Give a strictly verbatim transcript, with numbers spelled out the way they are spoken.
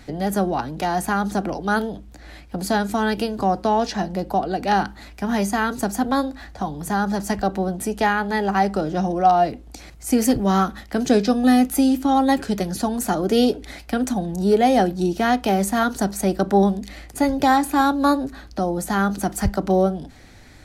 咧就還價三十六蚊。咁雙方咧經過多場嘅角力啊，咁喺三十七蚊同三十七個半之間咧拉鋸咗好耐。消息話，咁最終咧資方咧決定鬆手啲，咁同意咧由而家嘅三十四個半增加三蚊到三十七個半。